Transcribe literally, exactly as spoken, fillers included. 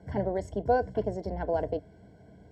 kind of a risky book because it didn't have a lot of big